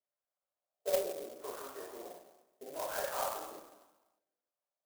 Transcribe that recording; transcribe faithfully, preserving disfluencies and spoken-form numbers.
所以做出决定，别要害怕自己。